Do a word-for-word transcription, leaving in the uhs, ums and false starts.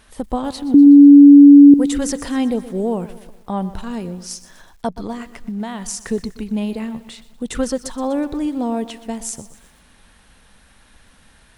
The bottom, which was a kind of wharf on piles, a black mass could be made out, which was a tolerably large vessel.